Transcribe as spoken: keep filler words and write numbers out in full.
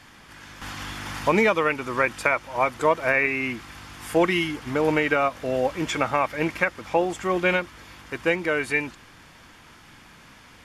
On the other end of the red tap, I've got a forty millimeter or inch and a half end cap with holes drilled in it. It then goes in